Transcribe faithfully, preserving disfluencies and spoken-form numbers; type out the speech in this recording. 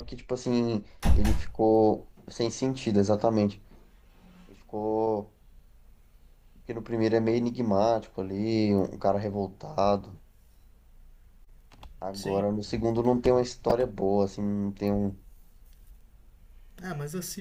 que, tipo assim, ele ficou sem sentido, exatamente. Ele ficou. Porque no primeiro é meio enigmático ali, um cara revoltado. Sim. Agora no segundo não tem uma história boa, assim, não tem um. Ah, mas assim,